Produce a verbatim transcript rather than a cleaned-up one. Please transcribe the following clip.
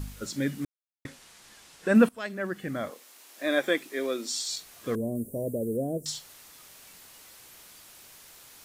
That's made. Then the flag never came out, and I think it was the wrong call by the refs.